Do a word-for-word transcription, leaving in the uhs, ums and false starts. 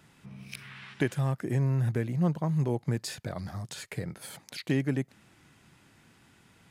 Der Tag in Berlin und Brandenburg mit Bernhard Kempf. Stillgelegt